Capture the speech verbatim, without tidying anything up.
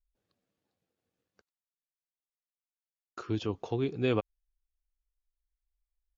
그죠. 거기, 네, 마-